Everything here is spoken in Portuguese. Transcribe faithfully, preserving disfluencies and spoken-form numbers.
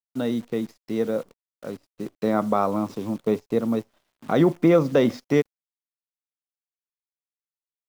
aí que a esteira, a esteira tem a balança junto com a esteira, mas aí o peso da esteira